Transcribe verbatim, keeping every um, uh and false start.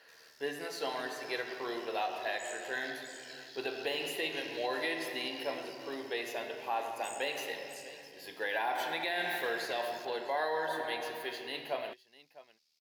Business owners to get approved without tax returns. With a bank statement mortgage, the income is approved based on deposits on bank statements. This is a great option again for self-employed borrowers who make sufficient income and